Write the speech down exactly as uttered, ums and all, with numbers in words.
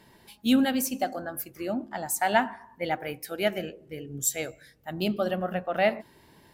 Y una visita con anfitrión a la sala de la prehistoria del, del museo. También podremos recorrer